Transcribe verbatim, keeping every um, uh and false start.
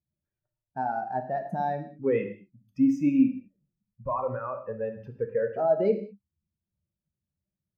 Uh, at that time, wait, D C bought him out and then took their character. Uh, they